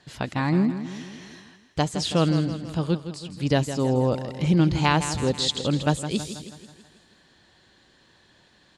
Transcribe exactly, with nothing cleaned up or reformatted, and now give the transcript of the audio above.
vergangen. Das ist schon verrückt, wie das so hin und her switcht. Und was ich